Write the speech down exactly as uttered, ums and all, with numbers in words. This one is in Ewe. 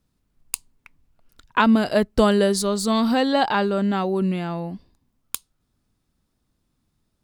Ame etɔ̃ le zɔzɔm helé alɔ na wo nɔewo.